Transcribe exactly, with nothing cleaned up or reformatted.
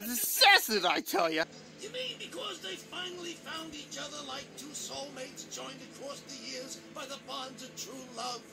Assassin, I tell ya! You mean because they finally found each other like two soulmates joined across the years by the bonds of true love?